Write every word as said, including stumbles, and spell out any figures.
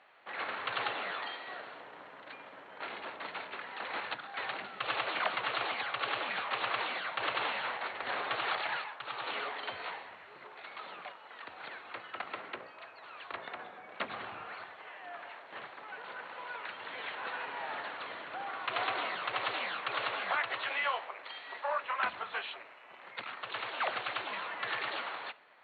Package in the open. Converge on that position.